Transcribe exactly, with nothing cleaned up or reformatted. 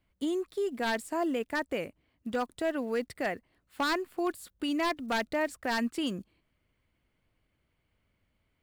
ᱤᱧ ᱠᱤ ᱜᱟᱨᱥᱟᱨ ᱞᱮᱠᱟᱛᱮ ᱰᱤᱟᱨ ᱳᱭᱮᱴᱠᱮᱨ ᱯᱷᱟᱱᱯᱷᱩᱰᱚᱥ ᱚᱤᱱᱟᱴ ᱵᱟᱨᱟᱴ ᱠᱨᱟᱧᱡᱤᱧ